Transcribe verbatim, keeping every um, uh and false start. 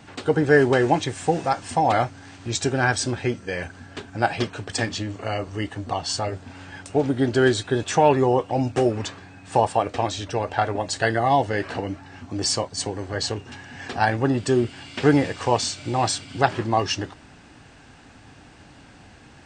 Got to be very aware, once you've fought that fire, you're still going to have some heat there, and that heat could potentially uh, recombust. So what we're going to do is we're going to trial your onboard firefighter plants as dry powder once again. They are very common on this sort of vessel, and when you do, bring it across nice rapid motion